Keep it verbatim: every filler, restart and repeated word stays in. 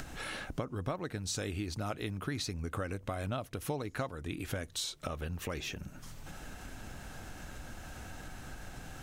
But Republicans say he's not increasing the credit by enough to fully cover the effects of inflation.